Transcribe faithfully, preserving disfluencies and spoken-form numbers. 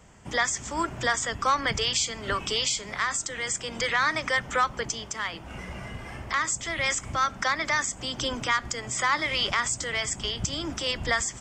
plus food plus accommodation location asterisk Indiranagar property type asterisk pub Kannada speaking captain salary asterisk eighteen K plus